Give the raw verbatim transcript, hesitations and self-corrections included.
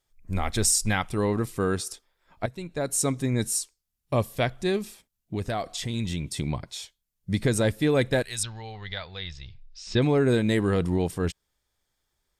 not just snap throw over to first. I think that's something that's effective without changing too much, because I feel like that is a rule we got lazy. Similar to the neighborhood rule for